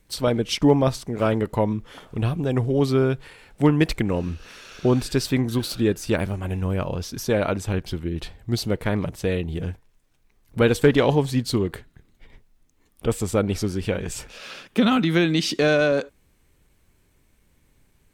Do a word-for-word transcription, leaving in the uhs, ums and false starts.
zwei mit Sturmmasken reingekommen und haben deine Hose wohl mitgenommen. Und deswegen suchst du dir jetzt hier einfach mal eine neue aus. Ist ja alles halb so wild. Müssen wir keinem erzählen hier. Weil das fällt ja auch auf sie zurück. Dass das dann nicht so sicher ist. Genau, die will nicht, äh,